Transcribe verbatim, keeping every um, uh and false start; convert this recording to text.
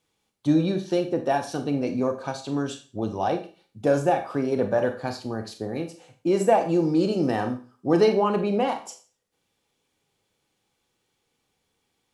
Do you think that that's something that your customers would like? Does that create a better customer experience? Is that you meeting them where they want to be met?